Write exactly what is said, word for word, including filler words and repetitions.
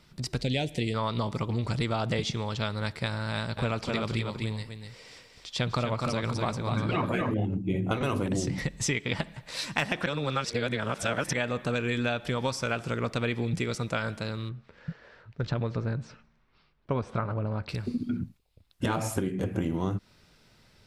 rispetto agli altri no, no, però comunque arriva decimo, cioè non è che quell'altro arriva prima, quindi c'è ancora c'è qualcosa che non va, secondo me. No, fai punti, almeno fai punti. Sì, sì, eh, ecco, uno non spiega, dico, no, che lotta per il primo posto e l'altro che lotta per i punti costantemente, non, non c'ha molto senso. Proprio strana quella macchina. Piastri è primo, eh.